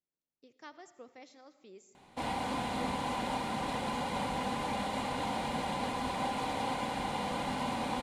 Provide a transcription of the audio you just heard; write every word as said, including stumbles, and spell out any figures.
It covers professional fees,